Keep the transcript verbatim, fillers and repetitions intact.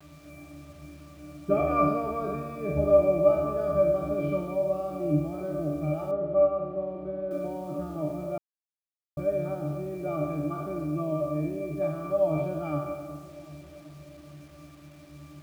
شاهنوازی خداوند میگم خدمت شما و میهمان محترم برنامه. ما تمام در هستیم در خدمت زائرین که همه عاشقند.